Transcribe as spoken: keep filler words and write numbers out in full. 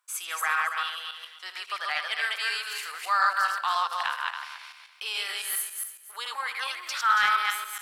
see around me, to the people that I interviewed through work, through all of that, is when we're in times